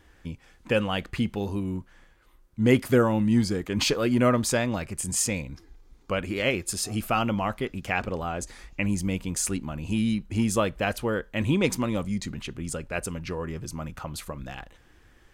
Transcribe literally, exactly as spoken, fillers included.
than like people who make their own music and shit. Like, you know what I'm saying? Like, it's insane. But he, hey, it's a, he found a market, he capitalized, and he's making sleep money. He he's like, that's where, and he makes money off YouTube and shit. But he's like, that's a majority of his money comes from that.